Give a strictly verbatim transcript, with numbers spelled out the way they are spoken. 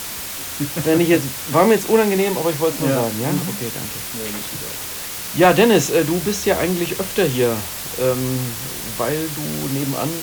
Wenn ich jetzt, war mir jetzt unangenehm, aber ich wollte es nur ja. sagen, ja? Okay, danke. Ja, Dennis, äh, du bist ja eigentlich öfter hier, ähm, weil du nebenan